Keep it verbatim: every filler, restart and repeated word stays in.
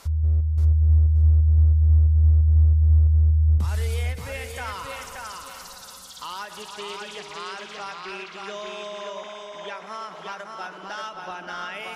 अरे बेटा, आज तेरी हार का वीडियो यहाँ हर बंदा बनाए।